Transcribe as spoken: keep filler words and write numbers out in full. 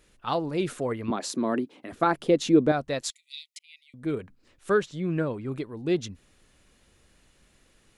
I'll lay for you, my smarty, and if I catch you about that school, I'll tan you good. First you know you'll get religion.